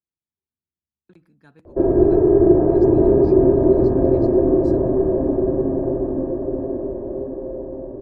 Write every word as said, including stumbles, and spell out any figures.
Kontrolik gabeko pertsonak ez dira oso interesgarriak izaten.